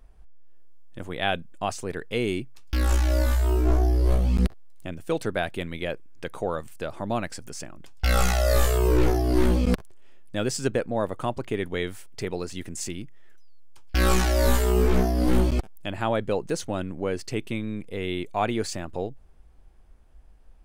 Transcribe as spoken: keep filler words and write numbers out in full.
And if we add oscillator A and the filter back in, we get the core of the harmonics of the sound. Now this is a bit more of a complicated wave table, as you can see. And how I built this one was taking a audio sample